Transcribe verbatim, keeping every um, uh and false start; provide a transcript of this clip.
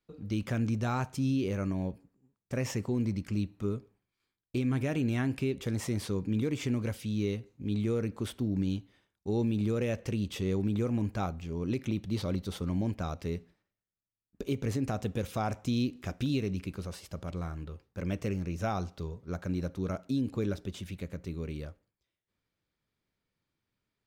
dei candidati erano tre secondi di clip e magari neanche, cioè nel senso, migliori scenografie, migliori costumi o migliore attrice o miglior montaggio, le clip di solito sono montate e presentate per farti capire di che cosa si sta parlando, per mettere in risalto la candidatura in quella specifica categoria.